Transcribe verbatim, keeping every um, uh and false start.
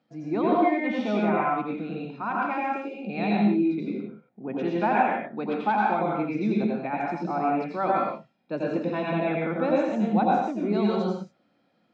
You'll hear the showdown between podcasting and YouTube. Which is better? Which platform gives you the fastest audience growth? Does it depend on your purpose? And what's the real